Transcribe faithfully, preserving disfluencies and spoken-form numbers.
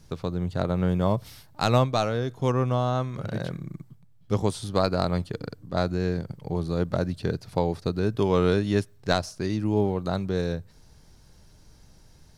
استفاده میکردن و اینا. الان برای کرونا هم به خصوص بعد الان که بعد اوضاع بدی که اتفاق افتاده دوباره یه دسته ای رو آوردن به